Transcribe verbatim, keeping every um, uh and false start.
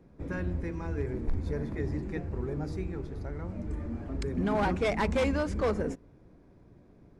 El tema de beneficiarios, quiere decir que el problema sigue o se está agravando. No, aquí, aquí hay dos cosas.